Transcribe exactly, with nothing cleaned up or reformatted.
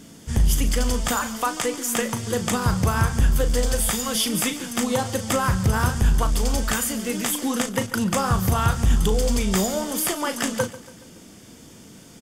Știi că nu tac, fac texte, le bag, bag. Fetele sună și-mi zic, tu ia te plac, plac. Patronul case de discuri de când bani fac. două mii nouă nu se mai cântă